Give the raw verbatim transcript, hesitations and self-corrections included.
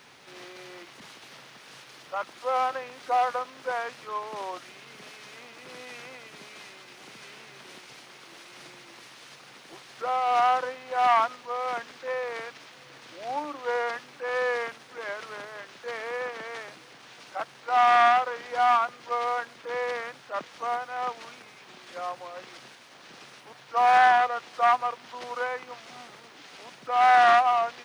கற்பனை கடந்த ஜோதி உற்றாரையான் வேண்டேன் ஊர் வேண்டேன் பேர் வேண்டேன் கற்றாரையான் வேண்டேன் கற்பன உயிரமையும் குற்றாலத்தமர்ந்துரையும் குற்றாலி